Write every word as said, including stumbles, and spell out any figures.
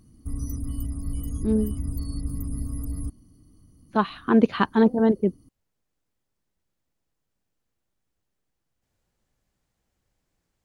امم. صح، عندك حق، انا كمان كده.